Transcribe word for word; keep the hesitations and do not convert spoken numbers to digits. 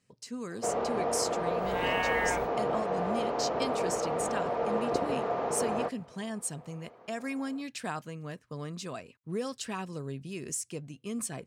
tours to extreme adventures, and all the niche, interesting stuff in between. So you can plan something that everyone you're traveling with will enjoy. Real traveler reviews give the insight